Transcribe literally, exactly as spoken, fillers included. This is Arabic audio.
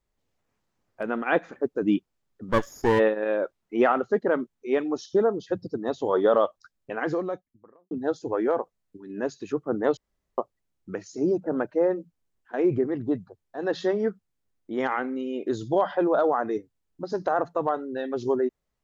انا معاك في الحته دي. بس آه، هي على فكره هي المشكله مش حته ان هي صغيره. يعني عايز اقول لك بالرغم ان هي صغيره والناس تشوفها ان هي صغيره، بس هي كمكان حقيقي جميل جدا. انا شايف يعني اسبوع حلو قوي عليها. بس انت عارف طبعا مشغوليه